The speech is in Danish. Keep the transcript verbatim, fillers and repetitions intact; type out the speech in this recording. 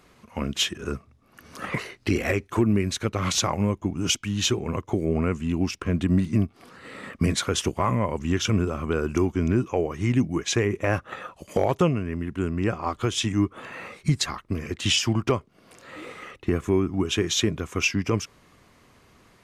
orienteret. Det er ikke kun mennesker, der har savnet at gå ud og spise under coronavirus-pandemien. Mens restauranter og virksomheder har været lukket ned over hele U S A, er rotterne nemlig blevet mere aggressive i takt med, at de sulter. Det har fået U S A's Center for Sygdoms